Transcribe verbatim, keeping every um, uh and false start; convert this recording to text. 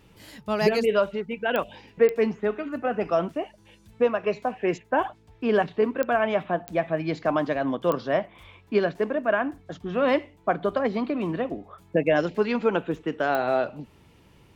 Molt bé, aquest... Sí, sí, claro. Penseu que els de Plateconte fem aquesta festa i l'estem preparant, ja fa, ja fa dies que hem engegat motors, eh? I l'estem preparant exclusivament per tota la gent que vindreu. Perquè nosaltres podríem fer una festeta